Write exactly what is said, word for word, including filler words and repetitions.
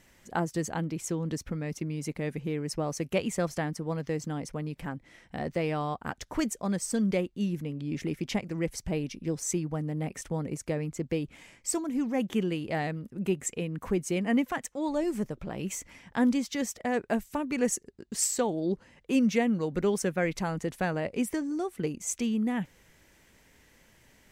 as does Andy Saunders promoting music over here as well. So get yourselves down to one of those nights when you can. Uh, they are at Quids on a Sunday evening usually. If you check the Riffs page, you'll see when the next one is going to be. Someone who regularly um, gigs in Quids Inn, and in fact all over the place, and is just a, a fabulous soul in general, but also a very talented fella, is the lovely Steve Nash.